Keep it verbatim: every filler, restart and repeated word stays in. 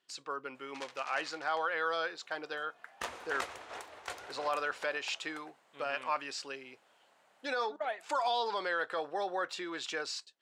suburban boom of the Eisenhower era is kind of their, their, is a lot of their fetish too. But mm-hmm. obviously, you know, right. for all of America, World War Two is just